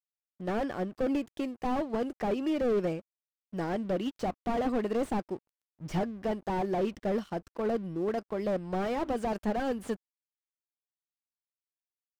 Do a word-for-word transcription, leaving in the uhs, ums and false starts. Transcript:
ನಾನ್ ಅನ್ಕೊಂಡಿದ್ಕಿಂತ ಒಂದ್ ಕೈ ಮೀರೋ ಇವೆ. ನಾನ್ ಬರೀ ಚಪ್ಪಾಳೆ ಹೊಡೆದ್ರೆ ಸಾಕು, ಝಗ್ಗಂತ ಲೈಟ್ಗಳ್ ಹತ್ಕೊಳ್ಳೋದ್ ನೋಡಕ್ಕೊಳ್ಳೆ ಮಾಯಾ ಬಜಾರ್ ಥರ ಅನ್ಸುತ್ತೆ.